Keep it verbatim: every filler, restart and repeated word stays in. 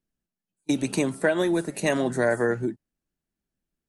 He became friendly with a camel driver who